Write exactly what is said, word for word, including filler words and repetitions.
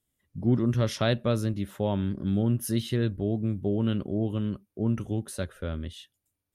Gut unterscheidbar sind die Formen: Mondsichel, Bogen, Bohnen, Ohren und rucksackförmig.